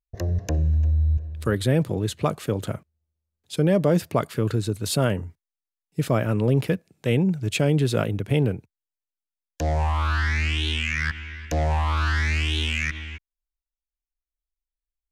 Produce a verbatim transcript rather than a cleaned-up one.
For example, this pluck filter. So now both pluck filters are the same. If I unlink it, then the changes are independent.